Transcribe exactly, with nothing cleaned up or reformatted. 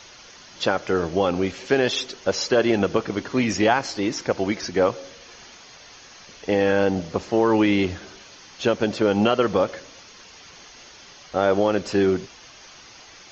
chapter one. We finished a study in the book of Ecclesiastes a couple weeks ago. And before we jump into another book, I wanted to